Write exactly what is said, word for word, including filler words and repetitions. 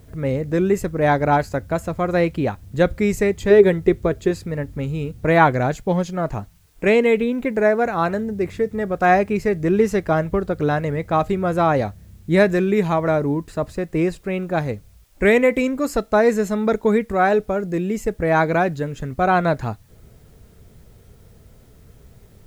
में दिल्ली से प्रयागराज तक का सफर तय किया, जबकि इसे छह घंटे पच्चीस मिनट में ही प्रयागराज पहुंचना था। ट्रेन अठारह के ड्राइवर आनंद दीक्षित ने बताया कि इसे दिल्ली से कानपुर तक लाने में काफी मजा आया। यह दिल्ली हावड़ा रूट सबसे तेज ट्रेन का है। ट्रेन अठारह को सत्ताईस दिसंबर को ही ट्रायल पर दिल्ली से प्रयागराज जंक्शन पर आना था।